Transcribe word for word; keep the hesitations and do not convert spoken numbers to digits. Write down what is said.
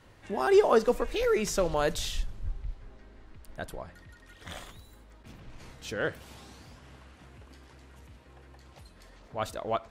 Why do you always go for parry so much? That's why. Sure. Watch that. What?